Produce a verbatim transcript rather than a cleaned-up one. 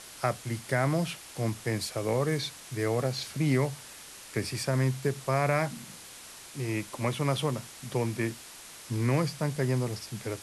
aplicamos compensadores de horas frío precisamente para, eh, como es una zona donde no están cayendo las temperaturas,